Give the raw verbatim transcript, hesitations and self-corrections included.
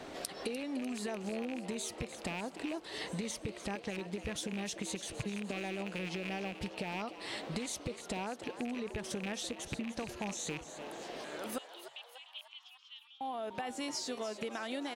Et nous avons des spectacles, des spectacles avec des personnages qui s'expriment dans la langue régionale en picard, des spectacles où les personnages s'expriment en français. Basé sur des marionnettes.